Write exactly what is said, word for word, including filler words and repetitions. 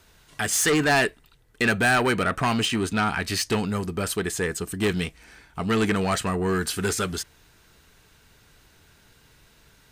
I say that in a bad way, but I promise you it's not. I just don't know the best way to say it, so forgive me. I'm really going to watch my words for this episode.